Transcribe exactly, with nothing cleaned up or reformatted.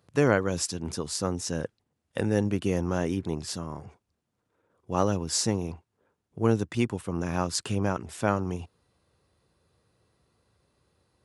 There I rested until sunset, and then began my evening song. While I was singing, one of the people from the house came out and found me.